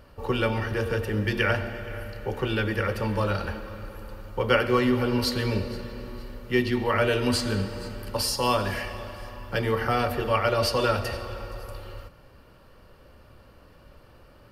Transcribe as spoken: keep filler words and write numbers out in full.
كل محدثة بدعة وكل بدعة ضلالة. وبعد، أيها المسلمون، يجب على المسلم الصالح أن يحافظ على صلاته